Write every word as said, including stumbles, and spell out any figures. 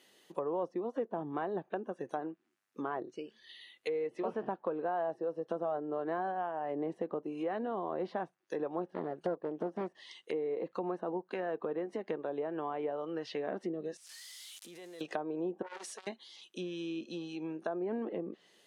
por vos. Si vos estás mal, las plantas están mal. Sí. Eh, si vos estás colgada, si vos estás abandonada en ese cotidiano, ellas te lo muestran al toque. Entonces eh, es como esa búsqueda de coherencia que en realidad no hay a dónde llegar, sino que es ir en el caminito ese. Y, y también eh,